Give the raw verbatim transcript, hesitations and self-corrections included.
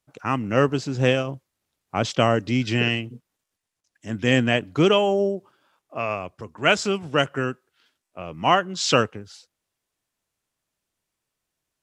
I'm nervous as hell. I start DJing. And then that good old uh, progressive record, uh, Martin Circus,